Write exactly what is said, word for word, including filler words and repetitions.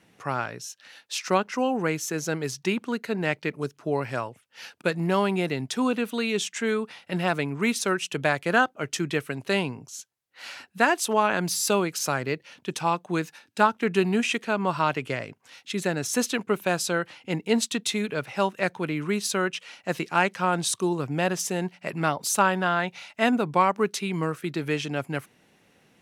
Prize. Structural racism is deeply connected with poor health, but knowing it intuitively is true and having research to back it up are two different things. That's why I'm so excited to talk with Doctor Danushika Mohadeghe. She's an assistant professor in Institute of Health Equity Research at the Icahn School of Medicine at Mount Sinai and the Barbara T. Murphy Division of Nephrology.